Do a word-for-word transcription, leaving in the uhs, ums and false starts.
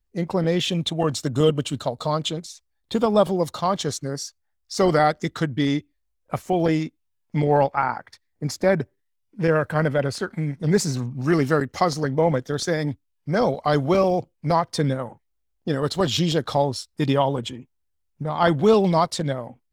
inclination towards the good, which we call conscience, to the level of consciousness so that it could be a fully moral act. Instead, they're kind of at a certain, and this is a really very puzzling moment, they're saying, no, I will not to know. You know, it's what Zizek calls ideology. No, I will not to know.